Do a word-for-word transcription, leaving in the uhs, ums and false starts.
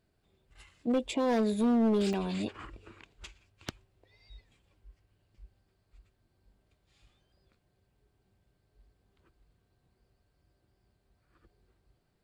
Let me try to zoom in on it.